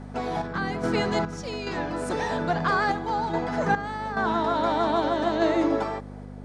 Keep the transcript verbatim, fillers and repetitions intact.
I feel the tears, but I won't cry.